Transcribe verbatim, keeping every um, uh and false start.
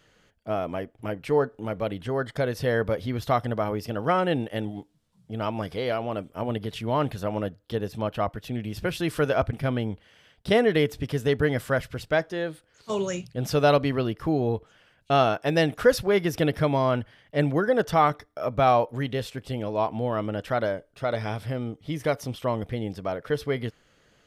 uh, my my George, my buddy George cut his hair, but he was talking about how he's going to run, and and you know, I'm like, hey, I want to I want to get you on because I want to get as much opportunity, especially for the up and coming candidates, because they bring a fresh perspective. Totally. And so that'll be really cool. Uh, and then Chris Wigg is going to come on, and we're going to talk about redistricting a lot more. I'm going to try to try to have him. He's got some strong opinions about it. Chris Wigg is